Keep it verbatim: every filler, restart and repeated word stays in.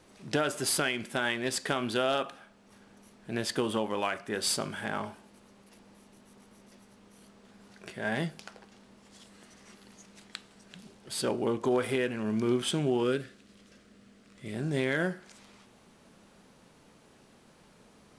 does the same thing. This comes up and this goes over like this somehow. Okay. So we'll go ahead and remove some wood in there.